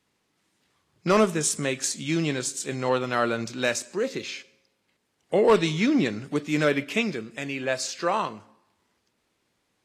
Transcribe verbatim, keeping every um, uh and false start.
None of this makes Unionists in Northern Ireland less British, or the union with the United Kingdom any less strong.